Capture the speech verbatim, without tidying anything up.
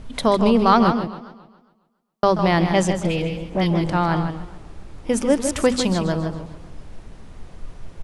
He told me long ago. The old man hesitated, then went on, his lips twitching a little.